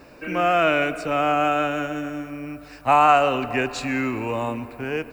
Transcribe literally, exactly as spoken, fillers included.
My time, I'll get you on paper.